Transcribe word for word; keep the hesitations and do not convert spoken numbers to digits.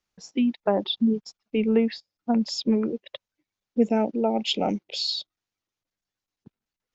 The seedbed needs to be loose and smoothed, without large lumps.